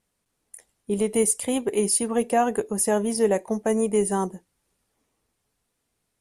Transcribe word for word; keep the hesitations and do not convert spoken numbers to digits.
Il était scribe et subricargue au service de la Compagnie des Indes.